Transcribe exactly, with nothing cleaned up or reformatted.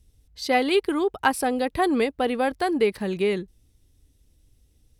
शैलीक रूप आ सङ्गठन मे परिवर्तन देखल गेल।